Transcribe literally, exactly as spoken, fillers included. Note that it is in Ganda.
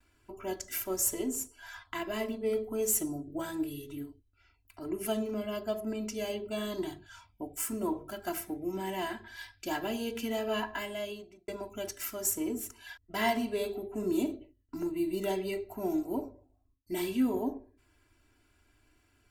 Democratic Forces abaali beekwese mu ggwanga eryo oluvannyuma lwa gavumenti ya Uganda okufuna obukakafu obumala nti abayeekera ba Allied Democratic Forces baali beekukumye mu bibira by'e Congo nayo